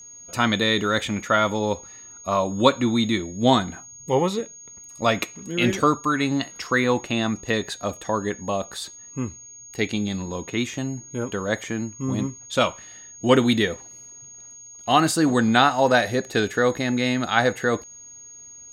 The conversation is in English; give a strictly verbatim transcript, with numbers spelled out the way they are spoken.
time of day, direction of travel. Uh, what do we do? One. What was it? Like interpreting it? Trail cam pics of target bucks, hmm. taking in location, yep. direction, mm-hmm. wind. So, what do we do? Honestly, we're not all that hip to the trail cam game. I have trail